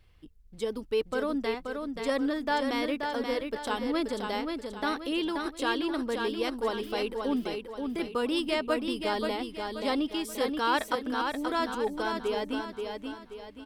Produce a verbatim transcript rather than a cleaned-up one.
जदूं पेपर होंदा ऐ जर्नल दा मैरिट अगर पचानुए जंदा ऐ तां एह् लोक चाली नंबर लेइयै क्वालीफाइड होंदे ते बड़ी गै बड्डी गल्ल ऐ, यानि कि सरकार अपना पूरा जोगदान देआ दी।